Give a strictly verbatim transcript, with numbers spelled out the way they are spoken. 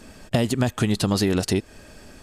Egy, megkönnyítem az életét.